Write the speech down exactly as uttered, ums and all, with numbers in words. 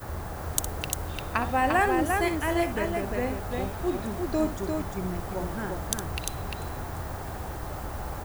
Aʋala ŋusẽ ale gbegbe be wòƒu du to dzodzime gɔ̃ hã.